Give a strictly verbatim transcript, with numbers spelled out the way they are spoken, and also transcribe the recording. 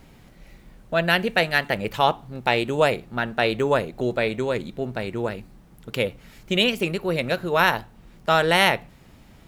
วันนั้นที่ไปงานแต่งไอ้ท็อปมันไปด้วยมันไปด้วยกูไปด้วยอีปุ้มไปด้วยโอเคทีนี้สิ่งที่กูเห็นก็คือว่าตอนแรก